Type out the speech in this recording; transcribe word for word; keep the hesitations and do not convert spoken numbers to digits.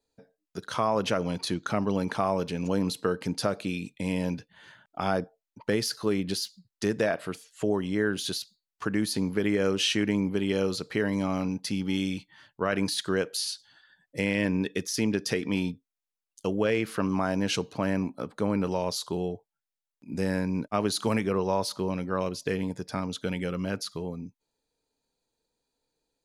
the college I went to, Cumberland College in Williamsburg, Kentucky. And I basically just did that for four years, just producing videos, shooting videos, appearing on T V, writing scripts. And it seemed to take me away from my initial plan of going to law school. Then I was going to go to law school, and a girl I was dating at the time was going to go to med school. And